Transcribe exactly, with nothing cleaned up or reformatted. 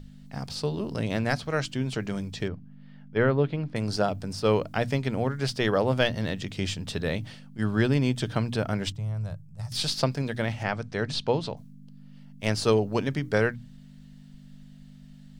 Absolutely. And that's what our students are doing too. They're looking things up. And so I think in order to stay relevant in education today, we really need to come to understand that that's just something they're going to have at their disposal. And so wouldn't it be better